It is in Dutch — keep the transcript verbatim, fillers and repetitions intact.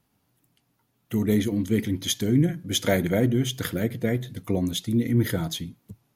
Door deze ontwikkeling te steunen bestrijden wij dus tegelijkertijd de clandestiene immigratie.